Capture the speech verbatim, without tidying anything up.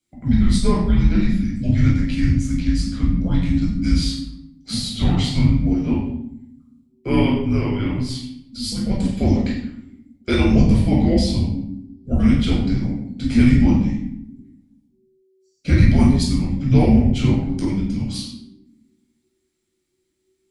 I mean, there's not really anything. Looking at the kids, the kids couldn't break into this store, stood light up. Uh, no, it was just like, what the fuck? And um, what the fuck also? We're gonna jump down to Kenny Bundy. Kenny Bundy's done a phenomenal job with Thundertoes.